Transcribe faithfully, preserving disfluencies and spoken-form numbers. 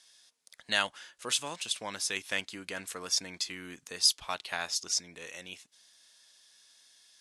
Now, first of all, just want to say thank you again for listening to this podcast, listening to any